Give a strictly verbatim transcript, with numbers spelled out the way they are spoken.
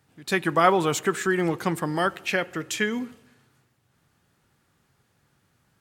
If you take your Bibles, our scripture reading will come from Mark chapter two.